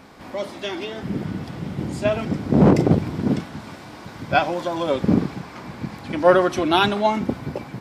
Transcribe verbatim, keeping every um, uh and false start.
Crosses down here, set them. That holds our load. To convert over to a nine to one,